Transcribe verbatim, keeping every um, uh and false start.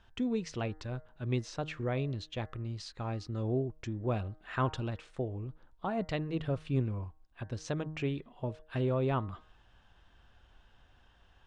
Two weeks later, amid such rain as Japanese skies know all too well how to let fall, I attended her funeral at the cemetery of Aoyama.